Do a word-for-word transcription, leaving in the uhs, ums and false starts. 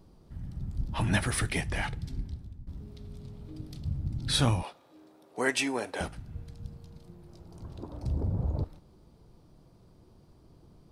I'll never forget that. So, where'd you end up?